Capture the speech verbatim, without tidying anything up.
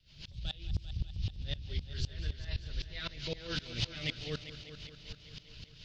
And then we presented that to the county board, and the county board